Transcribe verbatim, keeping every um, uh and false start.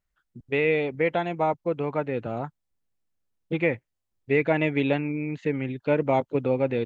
बे बेटा ने बाप को धोखा देता। ठीक है। बेटा ने विलन से मिलकर बाप को धोखा दे